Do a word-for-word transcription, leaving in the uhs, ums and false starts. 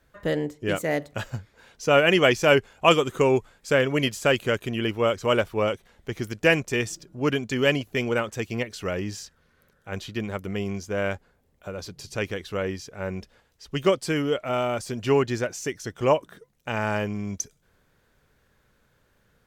happened, yeah. He said. So anyway, so I got the call saying, we need to take her, can you leave work? So I left work because the dentist wouldn't do anything without taking x-rays, and she didn't have the means there uh, to take x-rays. And so we got to uh, St George's at six o'clock, and